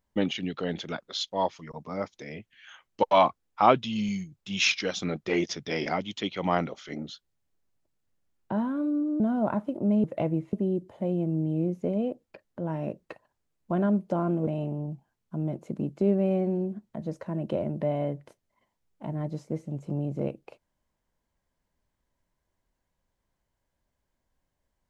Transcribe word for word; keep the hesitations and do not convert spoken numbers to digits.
mentioned you're going to like the spa for your birthday, but how do you de-stress on a day-to-day? How do you take your mind off things? Um, no, I think maybe everything be playing music. Like when I'm done with I'm meant to be doing, I just kind of get in bed and I just listen to music.